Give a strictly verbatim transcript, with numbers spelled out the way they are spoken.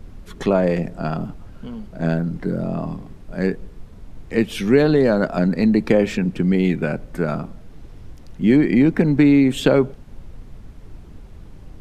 clay, uh, mm. and uh, it, it's really a, an indication to me that uh, you you can be so